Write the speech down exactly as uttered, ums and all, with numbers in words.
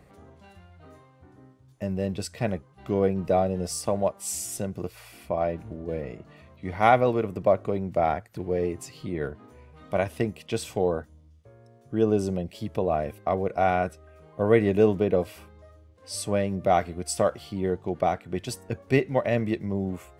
and then just kind of going down in a somewhat simplified way. You have a little bit of the butt going back the way it's here, but I think just for realism and keep alive, I would add already a little bit of swaying back. You could start here, go back a bit, just a bit more ambient move